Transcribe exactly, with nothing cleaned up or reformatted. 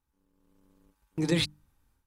gdyż